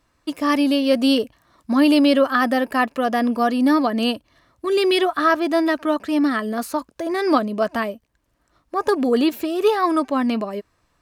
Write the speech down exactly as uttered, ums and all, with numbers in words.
अधिकारीले यदि मैले मेरो आधार कार्ड प्रदान गरिनँ भने उनले मेरो आवेदनलाई प्रक्रियामा हाल्न सक्दैनन् भनी बताए। म त भोलि फेरि आउनुपर्ने भयो।